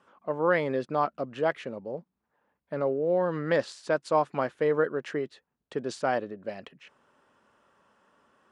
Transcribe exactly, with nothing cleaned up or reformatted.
of rain is not objectionable, and a warm mist sets off my favorite retreat to decided advantage.